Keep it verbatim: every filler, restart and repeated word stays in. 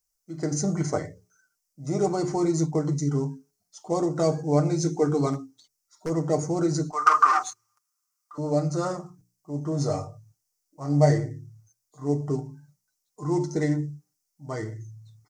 You can simplify. zero by four is equal to zero. Square root of one is equal to one. Square root of four is equal to two. two ones are, two twos are. one by root two. Root three by